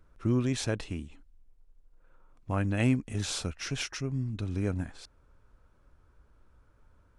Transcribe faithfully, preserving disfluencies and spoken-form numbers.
Truly, said he, my name is Sir Tristram de Lyonesse.